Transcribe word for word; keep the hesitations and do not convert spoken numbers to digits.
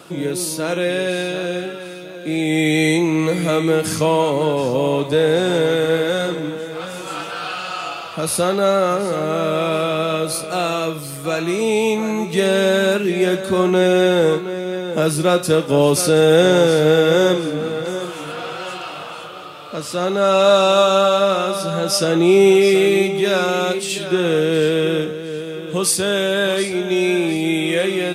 یه سر این همه خادم حسن از اولین گریه کنه حضرت قاسم، حسن از حسنی گشته حسینیه